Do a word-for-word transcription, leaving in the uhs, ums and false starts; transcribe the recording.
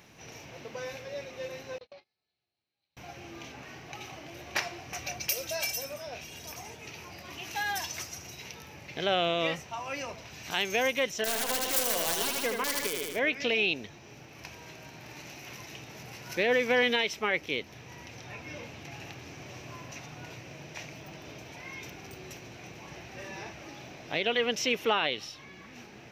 Hello. Yes, how are you? I'm very good, sir. How about you? I like your market. Very clean. Very, very nice market. Thank you. I don't even see flies.